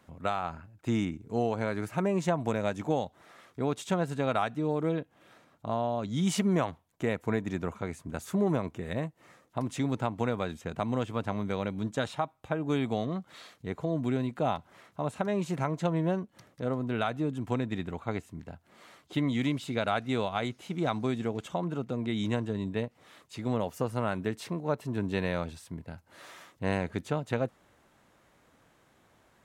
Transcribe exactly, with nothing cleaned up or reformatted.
라디오 해가지고 삼행시 한번 보내가지고 요거 추첨해서 제가 라디오를 어 이십 명께 보내드리도록 하겠습니다. 이십 명께. 한번 지금부터 한번 보내봐 주세요. 단문 오십 원, 장문 백 원에 문자 샵 팔구일공. 예, 콩은 무료니까 한번 삼행시 당첨이면 여러분들 라디오 좀 보내드리도록 하겠습니다. 김유림 씨가 라디오 아이티비 안 보여주려고 처음 들었던 게 이 년 전인데 지금은 없어서는 안 될 친구 같은 존재네요 하셨습니다. 예, 그렇죠? 제가